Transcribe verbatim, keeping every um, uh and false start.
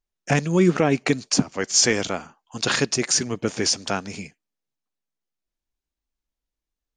Enw ei wraig gyntaf oedd Sarah, ond ychydig sy'n wybyddus amdani hi.